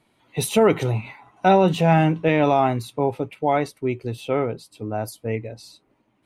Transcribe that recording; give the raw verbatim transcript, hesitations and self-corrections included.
Historically, Allegiant Air Lines offered twice weekly service to Las Vegas.